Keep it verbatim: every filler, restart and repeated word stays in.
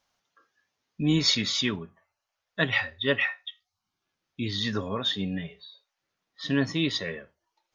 Mi as-yessiwel: A lḥaǧ, a lḥaǧ, yezzi-d ɣur-s yenna-as: Snat i yesɛiḍ.